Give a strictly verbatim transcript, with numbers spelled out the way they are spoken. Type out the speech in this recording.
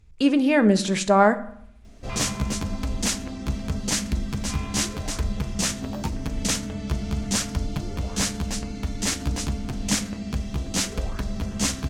Even here, Mister Star.